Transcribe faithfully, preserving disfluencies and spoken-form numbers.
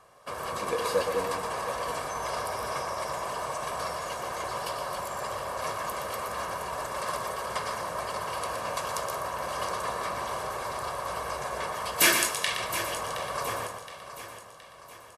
Give it a second.